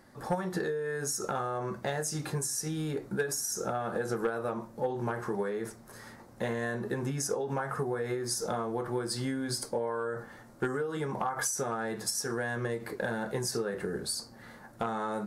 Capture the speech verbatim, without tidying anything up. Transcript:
The point is, um, as you can see, this uh, is a rather old microwave, and in these old microwaves uh, what was used are beryllium oxide ceramic uh, insulators. Uh,